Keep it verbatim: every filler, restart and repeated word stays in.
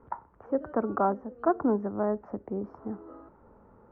сектор газа как называется песня